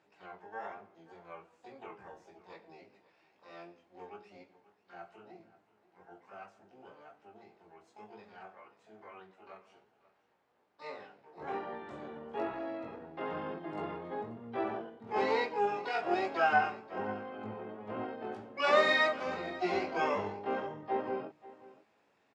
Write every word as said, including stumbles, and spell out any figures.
Count along using our finger pulsing technique, and we'll repeat after me. The whole class will do it after me, and we're still going to have our two-bar introduction. And Wigga wigga, where do you go?